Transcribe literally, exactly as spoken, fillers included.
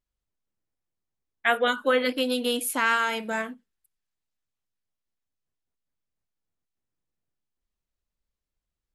Alguma coisa que ninguém saiba.